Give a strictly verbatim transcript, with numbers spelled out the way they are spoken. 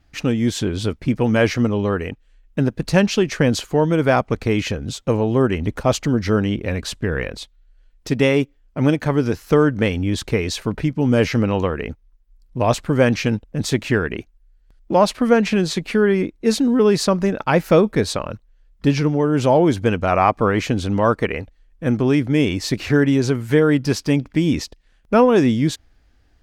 uses of people measurement alerting and the potentially transformative applications of alerting to customer journey and experience. Today, I'm going to cover the third main use case for people measurement alerting: loss prevention and security. Loss prevention and security isn't really something I focus on. Digital Mortar has always been about operations and marketing, and believe me, security is a very distinct beast. Not only the use